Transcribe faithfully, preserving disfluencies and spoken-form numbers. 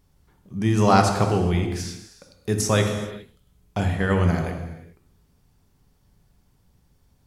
these last couple of weeks, it's like a heroin addict